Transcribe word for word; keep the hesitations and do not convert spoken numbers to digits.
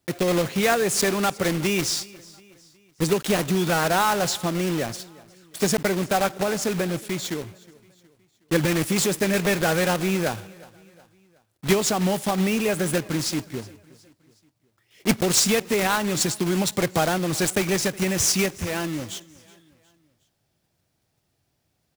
metodología de ser un aprendiz es lo que ayudará a las familias. Usted se preguntará cuál es el beneficio. Y el beneficio es tener verdadera vida. Dios amó familias desde el principio. Y por siete años estuvimos preparándonos. Esta iglesia tiene siete años.